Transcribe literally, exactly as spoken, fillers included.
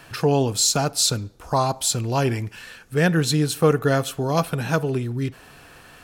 control of sets and props and lighting, van der Zee's photographs were often heavily re-